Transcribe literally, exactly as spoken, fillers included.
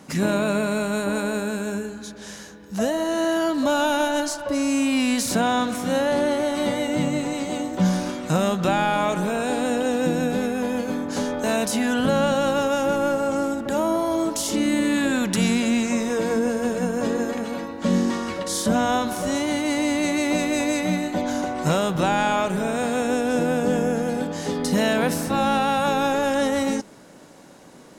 'Cause there must be something about her that you love, don't you, dear? Something about her terrifies